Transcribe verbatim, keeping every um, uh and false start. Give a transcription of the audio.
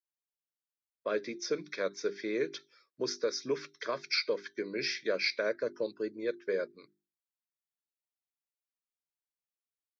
Weil die Zündkerze fehlt, muss das Luft-Kraftstoff-Gemisch ja stärker komprimiert werden.